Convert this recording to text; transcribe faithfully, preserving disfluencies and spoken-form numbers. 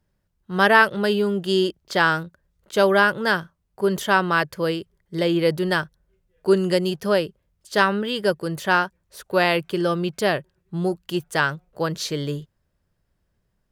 ꯃꯔꯥꯛꯃꯌꯨꯡꯒꯤ ꯆꯥꯡ ꯆꯥꯎꯔꯥꯛꯅ ꯀꯨꯟꯊ꯭ꯔꯥꯃꯥꯊꯣꯢ ꯂꯩꯔꯗꯨꯅ ꯀꯨꯟꯒꯅꯤꯊꯣꯢ, ꯆꯥꯝꯃ꯭ꯔꯤꯒ ꯀꯨꯟꯊ꯭ꯔꯥ ꯁꯀ꯭ꯋꯦꯔ ꯀꯤꯂꯣꯃꯤꯇꯔ ꯃꯨꯛꯀꯤ ꯆꯥꯡ ꯀꯣꯟꯁꯤꯜꯂꯤ꯫